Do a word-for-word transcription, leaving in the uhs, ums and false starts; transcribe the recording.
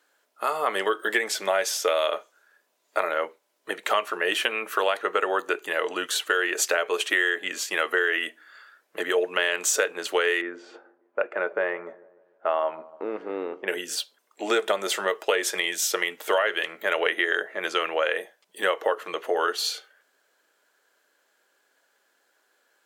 Uh, I mean, we're, we're getting some nice, uh, I don't know, maybe confirmation, for lack of a better word, that, you know, Luke's very established here. He's, you know, very, maybe old man, set in his ways, that kind of thing. Um, mm-hmm. You know, he's lived on this remote place, and he's, I mean, thriving in a way here, in his own way, you know, apart from the Force.